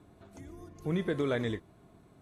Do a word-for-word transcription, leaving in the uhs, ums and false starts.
उन्हीं पे दो लाइनें लिख।